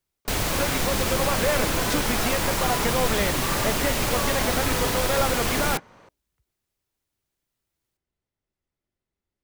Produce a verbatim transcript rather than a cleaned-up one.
Que no va a ser suficiente para que doblen. El técnico tiene que salir con toda la velocidad.